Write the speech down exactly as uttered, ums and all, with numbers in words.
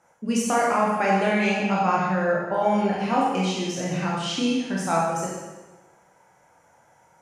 We start off by learning about her own health issues and how she herself was